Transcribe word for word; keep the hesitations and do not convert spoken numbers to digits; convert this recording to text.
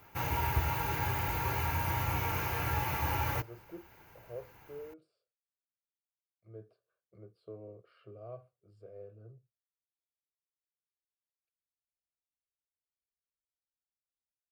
Also, es gibt Hostels mit mit so Schlafsälen.